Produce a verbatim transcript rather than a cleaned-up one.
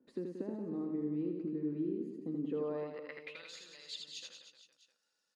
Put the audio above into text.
Sister Marguerite Louise enjoyed a close relationship.